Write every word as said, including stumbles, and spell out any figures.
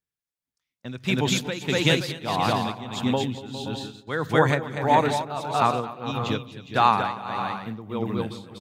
And the people and the spake against, against God, God and against Moses, Moses. Wherefore have you brought us up out of Egypt to die in the wilderness?